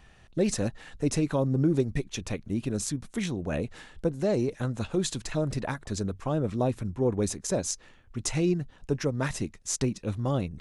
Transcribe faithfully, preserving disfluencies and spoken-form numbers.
Later, they take on the moving picture technique in a superficial way, but they, and the host of talented actors in the prime of life and Broadway success, retain the dramatic state of mind.